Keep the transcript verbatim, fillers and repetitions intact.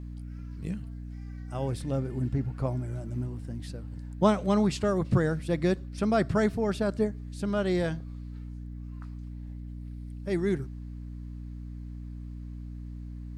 Yeah. I always love it when people call me right in the middle of things. So why don't, why don't we start with prayer? Is that good? Somebody pray for us out there? Somebody, uh, hey, Reuter.